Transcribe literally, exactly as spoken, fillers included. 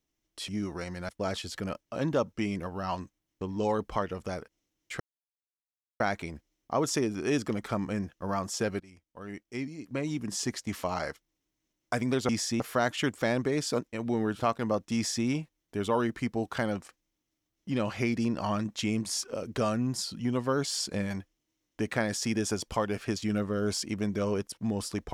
to you, Raymond, Flash is going to end up being around the lower part of that tra- tracking. I would say it is going to come in around seventy or eighty, maybe even sixty-five. I think there's a D C a fractured fan base. And when we're talking about D C, there's already people kind of, you know, hating on James uh, Gunn's universe, and they kind of see this as part of his universe, even though it's mostly part